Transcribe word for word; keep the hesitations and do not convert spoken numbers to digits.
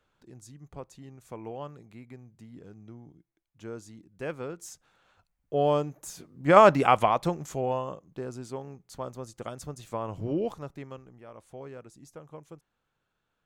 in sieben Partien verloren gegen die New Jersey Devils. Und ja, die Erwartungen vor der Saison zweiundzwanzig dreiundzwanzig waren hoch, nachdem man im Jahr davor ja das Eastern Conference